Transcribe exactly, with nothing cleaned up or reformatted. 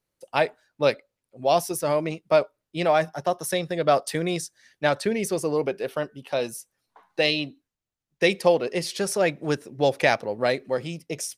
I look, Wallace is a homie, but you know, I, I thought the same thing about Toonies. Now, Toonies was a little bit different because they they told it. It's just like with Wolf Capital, right? Where he ex-